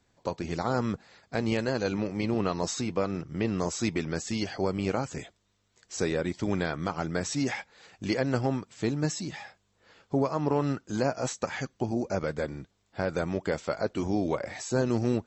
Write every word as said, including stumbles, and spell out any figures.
خطته العام أن ينال المؤمنون نصيبا من نصيب المسيح وميراثه، سيرثون مع المسيح لأنهم في المسيح. هو أمر لا أستحقه أبدا، هذا مكافأته وإحسانه